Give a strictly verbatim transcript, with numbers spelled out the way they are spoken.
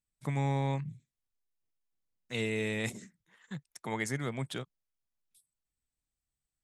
como, eh, como que sirve mucho.